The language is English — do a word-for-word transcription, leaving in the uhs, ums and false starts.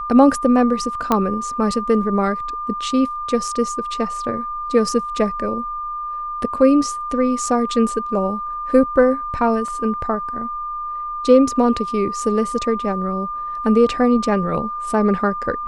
Amongst the members of Commons might have been remarked the Chief Justice of Chester, Joseph Jekyll, the Queen's three Sergeants-at-Law, Hooper, Powis and Parker, James Montague, Solicitor General, and the Attorney General, Simon Harcourt.